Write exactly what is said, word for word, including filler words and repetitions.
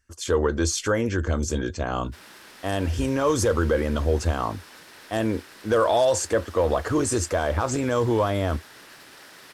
show where this stranger comes into town and he knows everybody in the whole town. And they're all skeptical of like, who is this guy? How does he know who I am?